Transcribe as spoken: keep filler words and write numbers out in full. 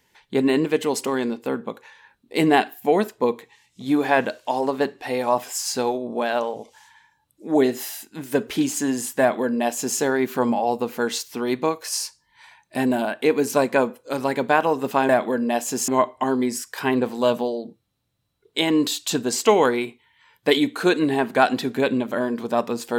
You had an individual story in the third book. In that fourth book, you had all of it pay off so well with the pieces that were necessary from all the first three books. And uh, it was like a like a battle of the five that were necessary armies kind of level end to the story that you couldn't have gotten to, couldn't have earned without those first